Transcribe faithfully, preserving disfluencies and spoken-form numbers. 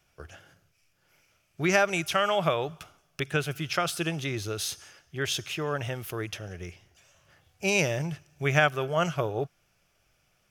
We have an eternal hope because if you trusted in Jesus, you're secure in him for eternity. And we have the one hope